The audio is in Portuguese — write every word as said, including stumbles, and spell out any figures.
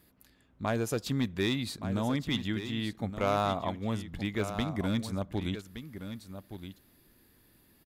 Mas essa timidez Mas não essa impediu timidez de comprar impediu algumas de brigas comprar bem grandes na política. Bem grandes na política.